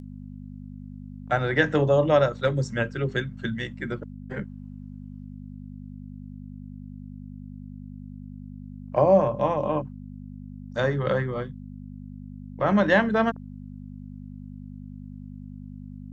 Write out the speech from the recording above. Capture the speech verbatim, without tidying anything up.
انا رجعت بدور له على افلام وسمعت له فيلم فيلمين كده. اه اه اه. ايوه ايوه ايوه. وعمل يا عم ده عمل